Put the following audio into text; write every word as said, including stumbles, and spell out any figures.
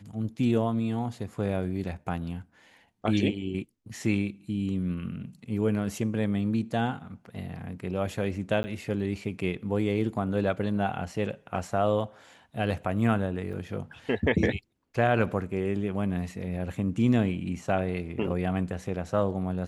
un tío mío se fue a vivir a España. ¿Ah, sí? Y sí, y, mm, y bueno, siempre me invita eh, a que lo vaya a visitar y yo le dije que voy a ir cuando él aprenda a hacer asado a la española, le digo yo. Y claro, porque él, bueno, es eh, argentino y, y sabe Mm. obviamente hacer asado como lo